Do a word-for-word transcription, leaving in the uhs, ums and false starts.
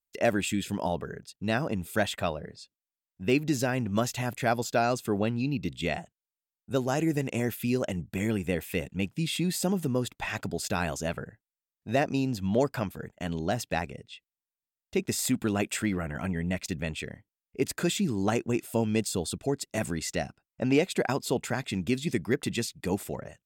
Evershoes from Allbirds, now in fresh colors. They've designed must-have travel styles for when you need to jet. The lighter-than-air feel and barely-there fit make these shoes some of the most packable styles ever. That means more comfort and less baggage. Take the super light Tree Runner on your next adventure. Its cushy, lightweight foam midsole supports every step, and the extra outsole traction gives you the grip to just go for it.